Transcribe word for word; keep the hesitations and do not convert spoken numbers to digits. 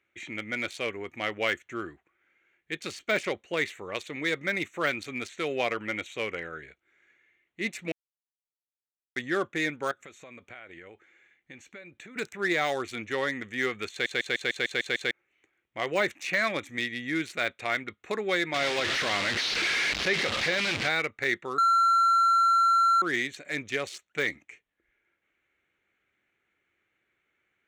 to Minnesota with my wife, Drew. It's a special place for us, and we have many friends in the Stillwater, Minnesota area. Each morning, we have a European breakfast on the patio and spend two to three hours enjoying the view of the say, say, say, say, say, say, say, say. My wife challenged me to use that time to put away my electronics, take a pen and pad of paper, and just think.